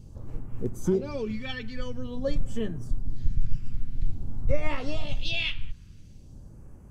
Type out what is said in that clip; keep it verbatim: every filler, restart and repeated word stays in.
It's I know, you gotta get over the leap shins. Yeah, yeah, yeah.